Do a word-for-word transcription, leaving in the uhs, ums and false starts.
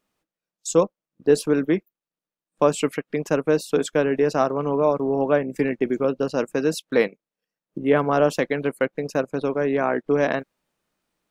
So this will be first reflecting surface, सो इसका radius are one होगा और वो होगा infinity because the surface is plane. ये हमारा सेकंड रिफ्लेक्टिंग सरफेस होगा, ये आर टू है एंड